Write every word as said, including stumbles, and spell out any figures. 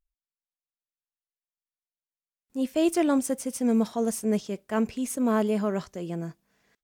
Ní féidir lomsa titim a mo cholas na chic gan pí Somália ho rochta dhéana.